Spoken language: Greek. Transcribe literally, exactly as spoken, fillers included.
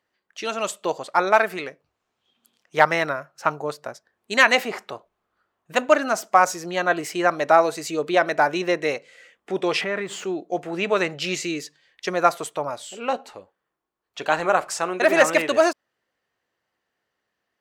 Κοινός είναι ο στόχος. Αλλά ρε φίλε, για μένα, σαν Κώστας, είναι ανέφικτο. Δεν μπορείς να σπάσεις μια αλυσίδα μετάδοσης η οποία μεταδίδεται που το χέρι σου οπουδήποτε εγγύσεις και μετά στο στόμα σου. Λότο. Και κάθε μέρα αυξάνονται οι δυναμονίδες.